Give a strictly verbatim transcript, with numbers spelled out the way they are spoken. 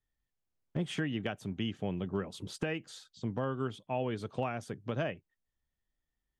make sure you've got some beef on the grill. Some steaks, some burgers, always a classic. But hey,